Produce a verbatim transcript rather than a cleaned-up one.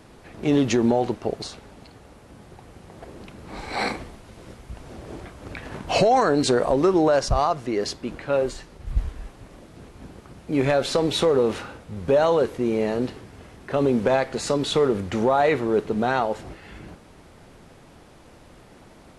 integer multiples. Horns are a little less obvious because you have some sort of bell at the end coming back to some sort of driver at the mouth.